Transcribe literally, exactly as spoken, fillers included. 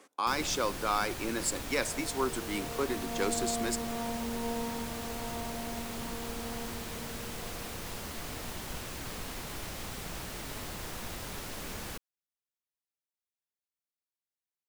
I shall die innocent. Yes, these words are being put into Joseph Smith's.